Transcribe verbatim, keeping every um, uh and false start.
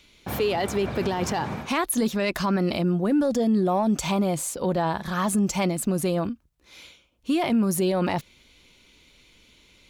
Fee als Wegbegleiter. Herzlich willkommen im Wimbledon Lawn Tennis oder Rasentennis Museum. Hier im Museum erfahren